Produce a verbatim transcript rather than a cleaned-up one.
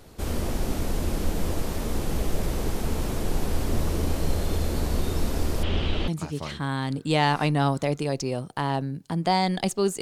If you fine. can. Yeah, I know. They're the ideal. Um, and then I suppose